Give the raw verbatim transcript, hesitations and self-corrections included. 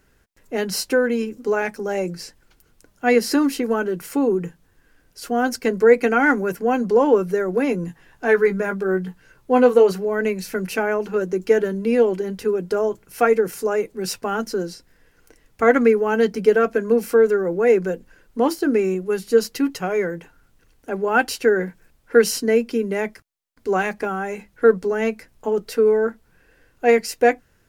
and sturdy black legs. I assume she wanted food. Swans can break an arm with one blow of their wing, I remembered, one of those warnings from childhood that get annealed into adult fight-or-flight responses. Part of me wanted to get up and move further away, but most of me was just too tired. I watched her, her snaky neck, black eye, her blank hauteur. I expect